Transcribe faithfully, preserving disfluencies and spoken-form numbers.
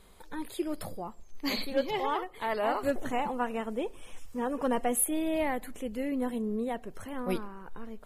un virgule trois kilos. un virgule trois kilos, alors à peu près, on va regarder. Voilà, donc on a passé euh, toutes les deux une heure et demie à peu près hein, oui. à, à récolter.